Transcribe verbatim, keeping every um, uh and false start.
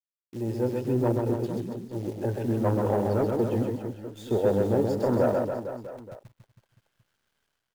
Les infiniment petits et infiniment grands introduits seront les mêmes standards.